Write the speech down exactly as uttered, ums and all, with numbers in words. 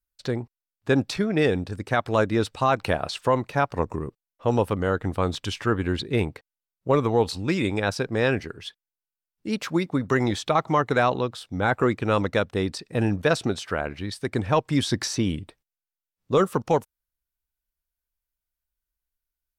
Then tune in to the Capital Ideas podcast from Capital Group, home of American Funds Distributors, Incorporated, one of the world's leading asset managers. Each week, we bring you stock market outlooks, macroeconomic updates, and investment strategies that can help you succeed. Learn from portfolio